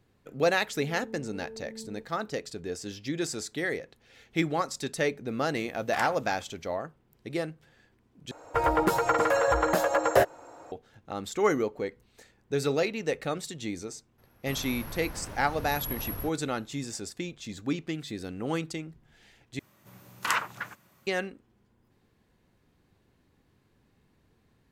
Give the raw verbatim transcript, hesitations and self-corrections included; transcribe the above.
What actually happens in that text, in the context of this, is Judas Iscariot. He wants to take the money of the alabaster jar. Again, just um, story real quick. There's a lady that comes to Jesus, and she takes alabaster and she pours it on Jesus' feet. She's weeping. She's anointing. Again,